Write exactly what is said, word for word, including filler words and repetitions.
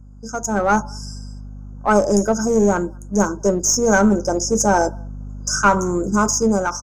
ที่เข้าใจว่าออยเองก็พยายามอย่างเต็มที่แล้วเหมือนกันที่จะทำหน้าที่ในละค